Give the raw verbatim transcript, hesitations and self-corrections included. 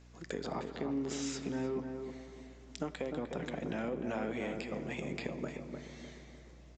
Like those Africans, you know. Okay, I got that guy. No, no, he ain't kill me, he ain't kill me.